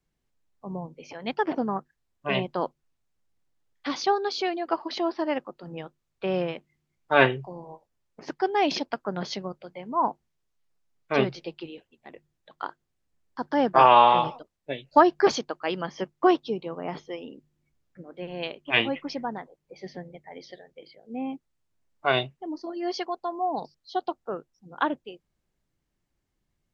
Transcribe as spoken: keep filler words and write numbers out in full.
思うんですよね。ただその、はい。えっと、多少の収入が保障されることによって、はい。こう、少ない所得の仕事でもはい。従事できるようになるとか、例えば、えっああ、と、はい。保育士とか今すっごい給料が安いので、結はい。構保育士離れって進んでたりするんですよね。はい。でもそういう仕事も所得、そのある程